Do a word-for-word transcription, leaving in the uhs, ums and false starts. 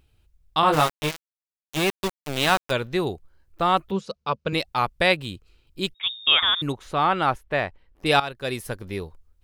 हालांके, जे तुस नेहा करदे ओ, तां तुस अपने आपै गी इक भारी नुकसान आस्तै त्यार करी सकदे ओ।